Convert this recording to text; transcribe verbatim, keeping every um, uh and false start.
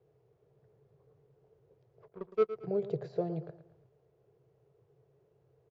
мультик соник